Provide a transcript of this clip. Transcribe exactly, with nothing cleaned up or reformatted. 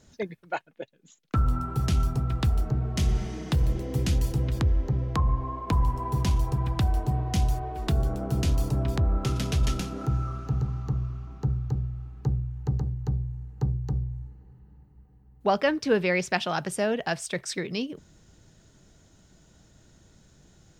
think about this. Welcome to a very special episode of Strict Scrutiny.